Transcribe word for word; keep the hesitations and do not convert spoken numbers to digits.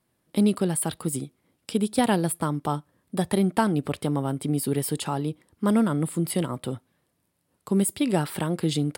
È Nicolas Sarkozy, che dichiara alla stampa: da trent'anni portiamo avanti misure sociali, ma non hanno funzionato. Come spiega Frank Gintran,